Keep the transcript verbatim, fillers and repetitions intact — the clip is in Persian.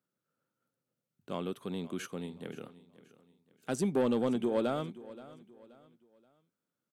دانلود کنین، گوش کنین، نمیدونم. از این بانوان دو عالم